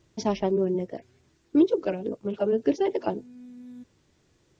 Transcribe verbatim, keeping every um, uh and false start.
ሳሻ የሚሆን ነገር ምን ችግር አለው መልካም ንግግር ሰደቃ ነው